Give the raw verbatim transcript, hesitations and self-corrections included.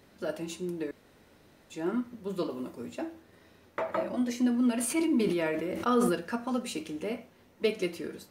Zaten şimdi de yapacağım. Buzdolabına koyacağım. Ee, onun dışında bunları serin bir yerde, ağızları kapalı bir şekilde bekletiyoruz.